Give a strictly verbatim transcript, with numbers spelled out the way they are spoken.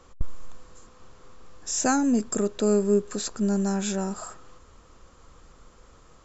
самый крутой выпуск на ножах